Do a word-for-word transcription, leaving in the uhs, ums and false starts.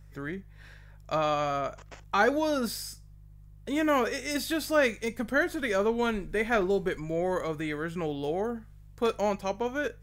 three. Uh, I was, you know, it, it's just like, it, compared to the other one, they had a little bit more of the original lore put on top of it.